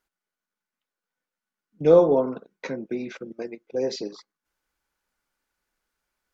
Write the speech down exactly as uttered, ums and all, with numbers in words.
No one can be from many places.